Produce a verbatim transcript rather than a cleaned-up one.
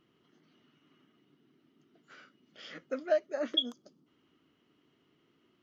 The fact that it was